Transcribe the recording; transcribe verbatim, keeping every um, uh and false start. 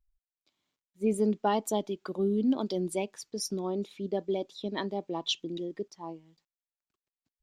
Sie sind beidseitig grün und in sechs bis neun Fiederblättchen an der Blattspindel geteilt.